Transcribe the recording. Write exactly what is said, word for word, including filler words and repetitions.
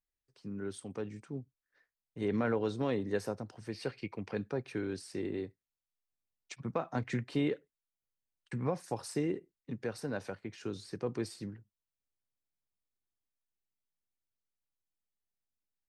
qui ne le sont pas du tout. Et malheureusement, il y a certains professeurs qui comprennent pas que c'est, tu peux pas inculquer, tu peux pas forcer une personne à faire quelque chose. C'est pas possible.